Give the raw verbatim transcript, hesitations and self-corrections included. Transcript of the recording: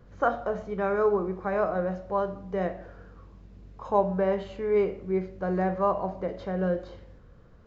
such a scenario would require a response that commensurate with the level of that challenge